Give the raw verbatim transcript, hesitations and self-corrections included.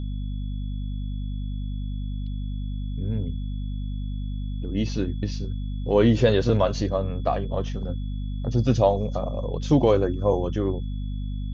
嗯，有意思，有意思。我以前也是蛮喜欢打羽毛球的，但是自从呃我出国了以后，我就